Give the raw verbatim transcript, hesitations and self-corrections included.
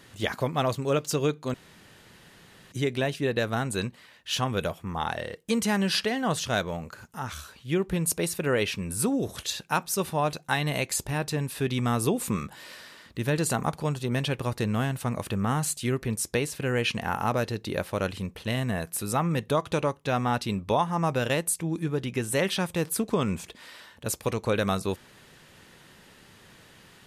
Ja, kommt man aus dem Urlaub zurück und hier gleich wieder der Wahnsinn. Schauen wir doch mal. Interne Stellenausschreibung. Ach, European Space Federation sucht ab sofort eine Expertin für die Marsofen. Die Welt ist am Abgrund und die Menschheit braucht den Neuanfang auf dem Mars. Die European Space Federation erarbeitet die erforderlichen Pläne. Zusammen mit Doktor Doktor Martin Borhammer berätst du über die Gesellschaft der Zukunft. Das Protokoll der Marsofen